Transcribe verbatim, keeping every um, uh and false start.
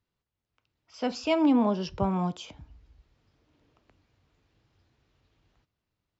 совсем не можешь помочь